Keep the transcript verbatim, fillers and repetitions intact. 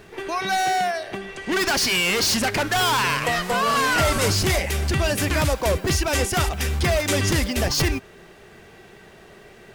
우리 다시 시작한다. 에이비씨 초콜릿을 까먹고 피씨방에서 게임을 즐긴다. 신